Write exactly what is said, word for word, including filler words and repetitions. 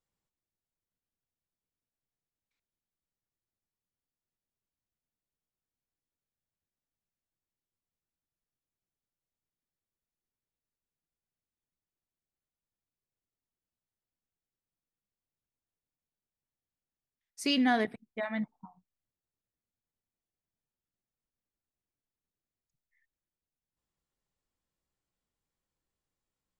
Sí, no, definitivamente.